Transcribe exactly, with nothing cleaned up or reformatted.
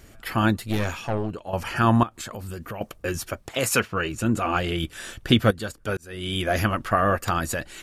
trying to get a hold of how much of the drop is for passive reasons, that is people are just busy, they haven't prioritised it,